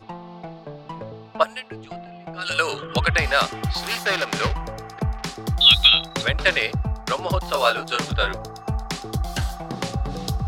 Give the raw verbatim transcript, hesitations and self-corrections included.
పన్నెండు జ్యోతిర్లింగాలలో ఒకటైన శ్రీశైలంలో వెంటనే బ్రహ్మోత్సవాలు జరుపుతారు.